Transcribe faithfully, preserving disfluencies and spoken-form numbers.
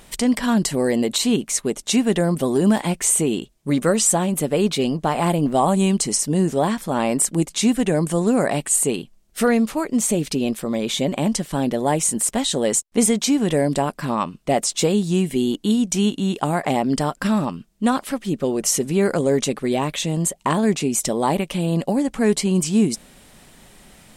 and contour in the cheeks with Juvederm Voluma X C. Reverse signs of aging by adding volume to smooth laugh lines with Juvederm Volure X C. For important safety information and to find a licensed specialist, visit Juvederm dot com. That's J U V E D E R M dot com. Not for people with severe allergic reactions, allergies to lidocaine, or the proteins used.